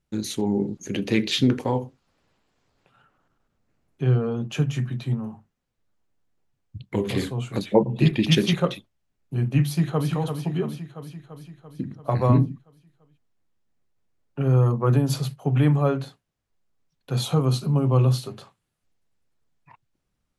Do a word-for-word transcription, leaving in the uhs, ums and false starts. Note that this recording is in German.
so für den täglichen Gebrauch? Äh, ChatGPT nur. Das Okay, war also schwierig. Deep, hauptsächlich DeepSeek, ha- ChatGPT. nee, DeepSeek habe ich ausprobiert, aber Mhm. äh, bei denen ist das Problem halt, der Server ist immer überlastet.